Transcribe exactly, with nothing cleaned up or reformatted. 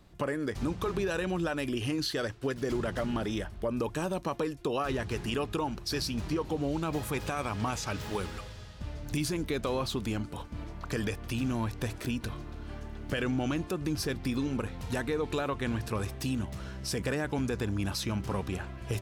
Prende. Nunca olvidaremos la negligencia después del huracán María, cuando cada papel toalla que tiró Trump se sintió como una bofetada más al pueblo. Dicen que todo a su tiempo, que el destino está escrito. Pero en momentos de incertidumbre ya quedó claro que nuestro destino se crea con determinación propia.